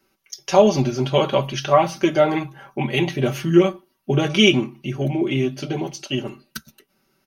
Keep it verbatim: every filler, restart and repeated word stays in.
Tausende sind heute auf die Straße gegangen, um entweder für oder gegen die Homo-Ehe zu demonstrieren.